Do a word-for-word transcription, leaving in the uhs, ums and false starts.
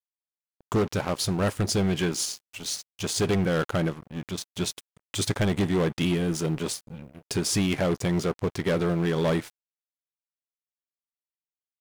good to have some reference images just just sitting there, kind of just just just to kind of give you ideas and just to see how things are put together in real life.